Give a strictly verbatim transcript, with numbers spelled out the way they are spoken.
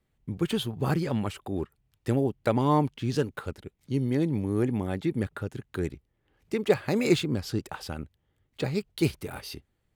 بہٕ چھس واریاہ مشکور تمو تمام چیزن خٲطرٕ یم میٲنۍ مٲلۍ ماجِہ مےٚ خٲطرٕ کٔرۍ۔ تم چھ ہمیشہٕ مےٚ سۭتۍ آسان چاہے کینٛہہ تِہ آسہ۔